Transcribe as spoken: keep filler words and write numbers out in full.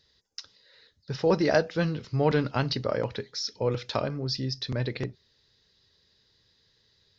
Before the advent of modern antibiotics, oil of thyme was used to medicate.